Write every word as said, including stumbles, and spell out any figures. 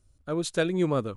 I was telling you, mother.